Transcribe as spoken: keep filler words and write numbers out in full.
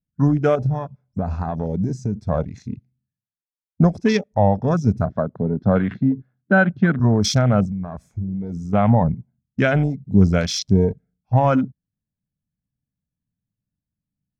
رویدادها و حوادث تاریخی. نقطه آغاز تفکر تاریخی درک روشن از مفهوم زمان، یعنی گذشته، حال